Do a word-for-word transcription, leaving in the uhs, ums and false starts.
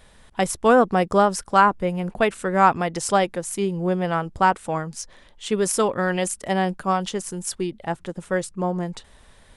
I spoiled my gloves clapping and quite forgot my dislike of seeing women on platforms. She was so earnest and unconscious and sweet after the first moment.